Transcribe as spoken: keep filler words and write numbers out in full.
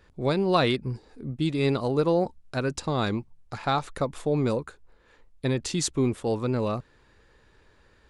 When light, beat in a little at a time a half cupful milk and a teaspoonful vanilla.